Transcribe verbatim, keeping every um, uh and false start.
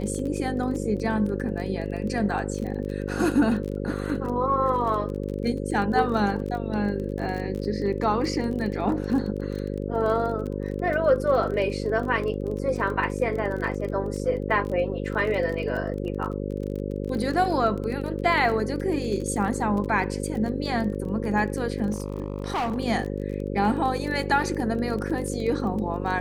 新鲜东西，这样子可能也能挣到钱。哦，没想那么那么呃，就是高深那种。嗯，那如果做美食的话，你你最想把现代的哪些东西带回你穿越的那个地方？我觉得我不用带，我就可以想想我把之前的面怎么给它做成泡面，然后因为当时可能没有科技与狠活嘛，